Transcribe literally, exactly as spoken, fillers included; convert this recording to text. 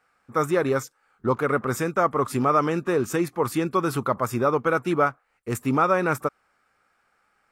diarias, lo que representa aproximadamente el seis por ciento de su capacidad operativa, estimada en hasta